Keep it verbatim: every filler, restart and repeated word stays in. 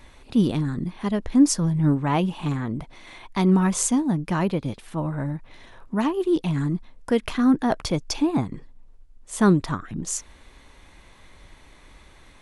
Lady Anne had a pencil in her rag hand, and Marcella guided it for her. Raggedy Ann could count up to ten, sometimes.